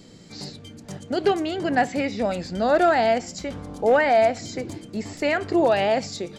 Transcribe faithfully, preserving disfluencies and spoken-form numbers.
No domingo, nas regiões Noroeste, Oeste e Centro-Oeste,